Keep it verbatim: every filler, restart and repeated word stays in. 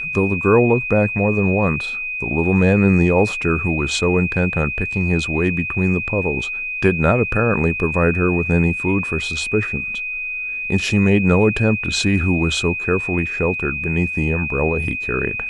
Though the girl looked back more than once, the little man in the ulster, who was so intent on picking his way between the puddles, did not apparently provide her with any food for suspicions, and she made no attempt to see who was so carefully sheltered beneath the umbrella he carried.